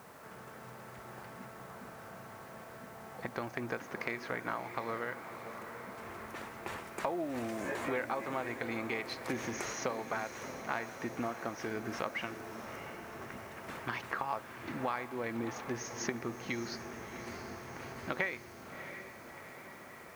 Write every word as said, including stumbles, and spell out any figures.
I don't think that's the case right now, however. Oh, we're automatically engaged. This is so bad. I did not consider this option. My god, why do I miss these simple cues? Okay.